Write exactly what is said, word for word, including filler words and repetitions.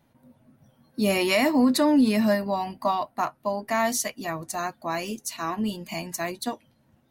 爺爺好鍾意去旺角白布街食油炸鬼炒麵艇仔粥